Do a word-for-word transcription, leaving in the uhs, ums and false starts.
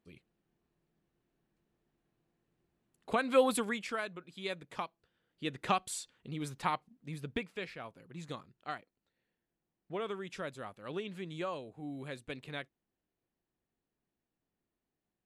Quenneville was a retread, but he had the cup. He had the cups, and he was the top. He was the big fish out there, but he's gone. All right. What other retreads are out there? Alain Vigneault, who has been connected.